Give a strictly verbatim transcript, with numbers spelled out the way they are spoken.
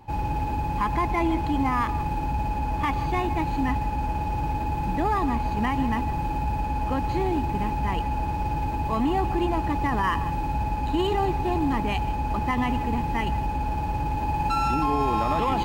博多行きが発車いたします。ドアが閉まります。ご注意ください。お見送りの方は黄色い線までお下がりください。信号ななじゅう